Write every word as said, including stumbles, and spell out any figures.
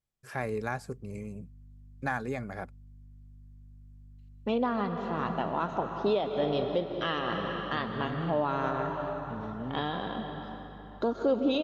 ใครล่าสุดนี้นานหรือยังนะครับไม่นานค่ะแต่ว่าของพี่อาจจะเน้นเป็นอ่านอือ่านมังฮมวาอือ่ามก็คือพี่